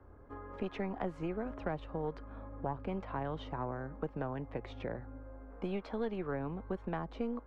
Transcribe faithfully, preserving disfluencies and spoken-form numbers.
featuring a zero-threshold walk-in tile shower with Moen fixture. The utility room with matching